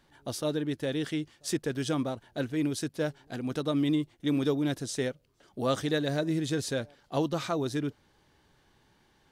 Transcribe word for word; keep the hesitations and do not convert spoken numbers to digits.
الصادر بتاريخ ستة دجنبر ألفين وستة المتضمن لمدونة السير. وخلال هذه الجلسة أوضح وزير